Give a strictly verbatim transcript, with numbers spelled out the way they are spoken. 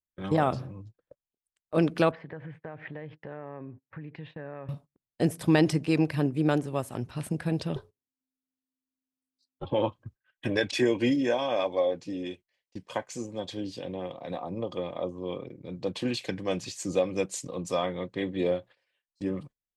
Genau, Ja. also Und glaubst du, dass es da vielleicht, ähm, politische Instrumente geben kann, wie man so was anpassen könnte? Oh, in der Theorie ja, aber die die Praxis ist natürlich eine eine andere. Also, n natürlich könnte man sich zusammensetzen und sagen: „Okay, wir wir